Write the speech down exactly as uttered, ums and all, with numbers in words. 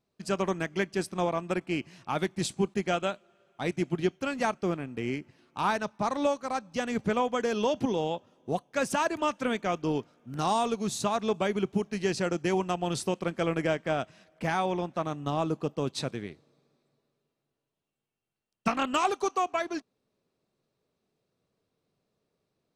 చదవడం నెగ్లెక్ట్ చేస్తున్న వారందరికీ ఆ వ్యక్తి స్ఫూర్తి కాదా? అయితే ఇప్పుడు చెప్తున్నాను, జాగ్రత్తగానండి. ఆయన పరలోక రాజ్యానికి పిలువబడే లోపల ఒక్కసారి మాత్రమే కాదు, నాలుగు సార్లు బైబిల్ పూర్తి చేశాడు. దేవుని నామమున స్తోత్రం కలుగును గాక. కేవలం తన నాలుకతో చదివి, తన నాలుకతో బైబిల్